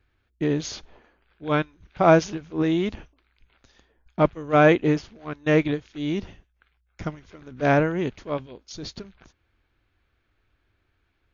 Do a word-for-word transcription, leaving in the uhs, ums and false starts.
is one positive lead. Upper right is one negative feed coming from the battery, a twelve volt system.